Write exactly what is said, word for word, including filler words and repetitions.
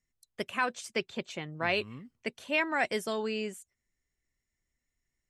the couch to the kitchen, right? Mm-hmm. The camera is always